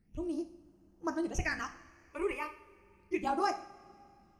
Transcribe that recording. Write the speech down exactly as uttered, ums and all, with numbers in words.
พรุ่งนี้มันวันหยุดราชการนะมารู้หรือยังหยุดยาวด้วย